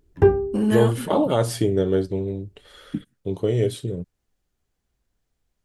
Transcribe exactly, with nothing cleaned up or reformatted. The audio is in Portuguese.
Já ouvi Não. falar assim, né? Mas não, não conheço, não.